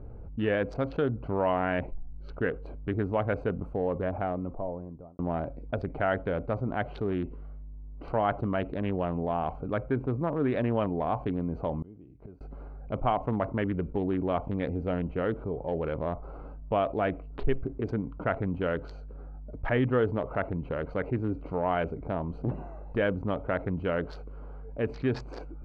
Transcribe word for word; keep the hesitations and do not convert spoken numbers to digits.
Yeah, it's such a dry script because, like I said before about how Napoleon Dynamite as a character doesn't actually try to make anyone laugh. Like, there's, there's not really anyone laughing in this whole movie, because apart from like maybe the bully laughing at his own joke or, or whatever, but like Kip isn't cracking jokes, Pedro's not cracking jokes. Like, he's as dry as it comes. Deb's not cracking jokes. It's just